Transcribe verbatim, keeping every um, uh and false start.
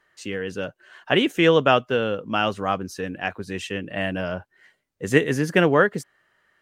year is uh how do you feel about the Miles Robinson acquisition, and uh is it is this going to work? Is